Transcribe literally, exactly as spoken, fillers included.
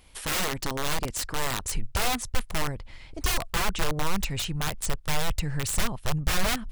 Fire delighted Scraps, who danced before it until Audra warned her she might set fire to herself and burn up.